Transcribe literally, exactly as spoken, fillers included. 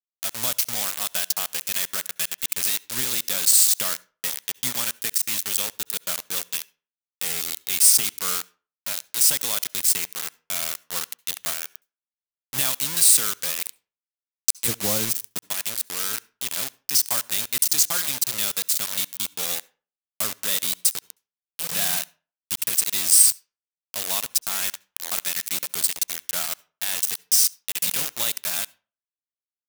uh, much more on that topic, and I recommend it because it really does start there. If you want to fix these results, it's about building a, a safer, uh, a psychologically safer uh, work environment. Now, in the survey, it was, the findings were, you know, disheartening. It's disheartening to know that so many people are ready to do that because it is a lot of time, a lot of energy that goes into your job as is. And if you don't like that,